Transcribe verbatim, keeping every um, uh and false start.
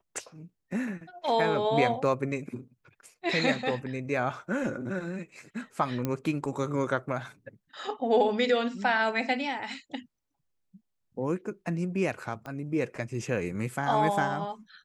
โอ้แค่แบบเบี่ยงตัวไปนิดแค่เบี่ยงตัวไปนิดเดียวฝั่งนู้นก็กิ้งกูกักกูกักมาโอ้โหมีโดนฟาวไหมคะเนี่ยโอ้ยก็อันนี้เบียดครับอันนี้เบียดกันเฉยๆไม่ฟาอ๋อวไม่ฟาว